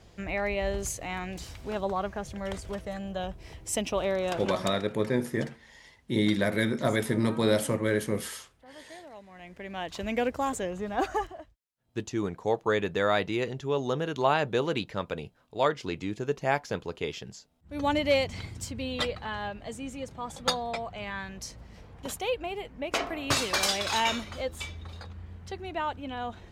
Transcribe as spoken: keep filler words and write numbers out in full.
areas and we have a lot of customers within the central area. O bajadas de potencia y la red a veces no puede absorber esos. Pretty much, and then go to classes, you know. The two incorporated their idea into a limited liability company, largely due to the tax implications. We wanted it to be um, as easy as possible, and the state made it makes it pretty easy, really. Um, it's took me about, you know,